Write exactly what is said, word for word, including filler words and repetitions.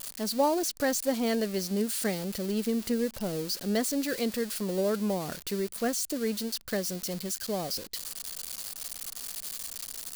As Wallace pressed the hand of his new friend to leave him to repose, a messenger entered from Lord Mar to request the regent's presence in his closet.